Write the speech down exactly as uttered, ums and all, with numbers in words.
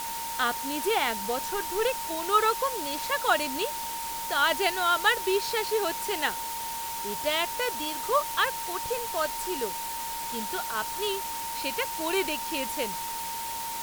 আপনি যে এক বছর ধরে কোনওরকম নেশা করেননি তা যেন আমার বিশ্বাসই হচ্ছে না! এটা একটা দীর্ঘ আর কঠিন পথ ছিল, কিন্তু আপনি সেটা করে দেখিয়েছেন।